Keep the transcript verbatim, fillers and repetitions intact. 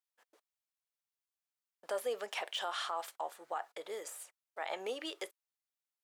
doesn't even capture half of what it is, right? And maybe it's